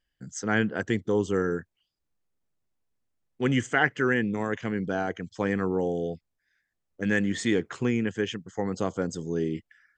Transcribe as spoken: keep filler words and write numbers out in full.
And I, I think those are, when you factor in Nora coming back and playing a role, and then you see a clean, efficient performance offensively,